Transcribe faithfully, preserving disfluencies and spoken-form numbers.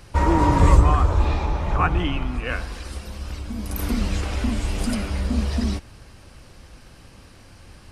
Ganinie.